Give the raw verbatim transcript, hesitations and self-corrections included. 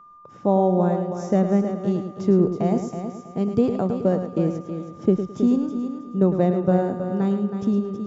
four one seven eight two S and date of birth is fifteen November nineteen